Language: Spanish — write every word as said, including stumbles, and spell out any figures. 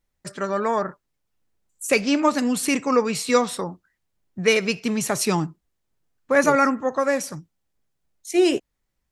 nuestro dolor, seguimos en un círculo vicioso de victimización. ¿Puedes hablar un poco de eso? Sí.